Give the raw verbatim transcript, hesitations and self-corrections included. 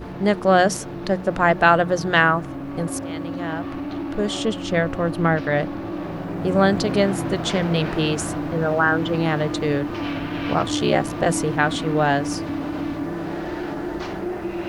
Nicholas took the pipe out of his mouth and, standing up, pushed his chair towards Margaret. He leant against the chimney-piece in a lounging attitude while she asked Bessie how she was.